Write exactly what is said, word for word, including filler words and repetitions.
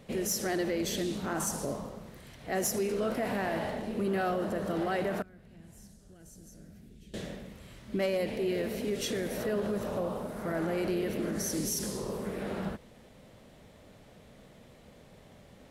this renovation possible. As we look ahead, we know that the light of our past blesses our future. May it be a future filled with hope for Our Lady of Mercy School.